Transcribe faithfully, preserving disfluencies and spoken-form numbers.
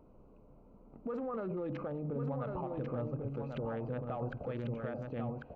Wasn't one that was really trending, but it was one that popped up as like a story that I thought was quite interesting.